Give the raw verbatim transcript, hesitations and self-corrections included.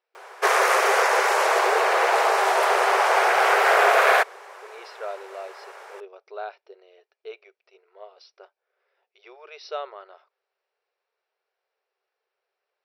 Kun israelilaiset olivat lähteneet Egyptin maasta, juuri samana